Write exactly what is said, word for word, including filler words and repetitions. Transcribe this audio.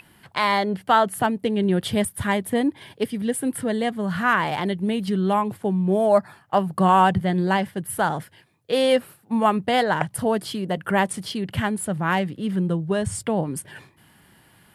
and felt something in your chest tighten, if you've listened to a level high and it made you long for more of God than life itself, if Mwampela taught you that gratitude can survive even the worst storms,